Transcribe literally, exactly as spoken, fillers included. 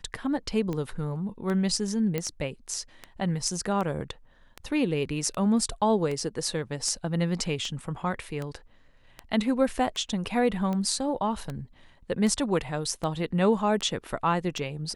come at table of whom were Missus and Miss Bates, and Missus Goddard, three ladies almost always at the service of an invitation from Hartfield, and who were fetched and carried home so often that Mister Woodhouse thought it no hardship for either James